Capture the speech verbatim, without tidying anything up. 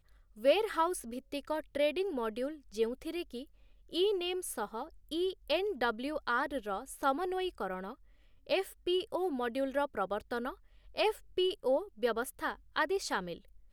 Warehouse ଭିତ୍ତିକ trading module ଯେଉଁଥିରେ କି ଇ-ନେମ୍ ସହ ଇ-ଏନ୍-ଡବ୍ଲ୍ୟୁ-ଆର୍ ର ସମନ୍ୱୟିକରଣ, ଏଫ୍ ପି ଓ ମଡ୍ୟୁଲ୍‌ର ପ୍ରବର୍ତ୍ତନ, ଏଫ୍ ପି ଓ ବ୍ୟବସ୍ଥା ଆଦି ସାମିଲ ।